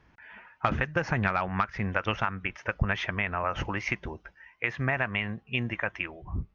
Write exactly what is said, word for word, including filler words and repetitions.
El fet d'assenyalar un màxim de dos àmbits de coneixement a la sol·licitud és merament indicatiu.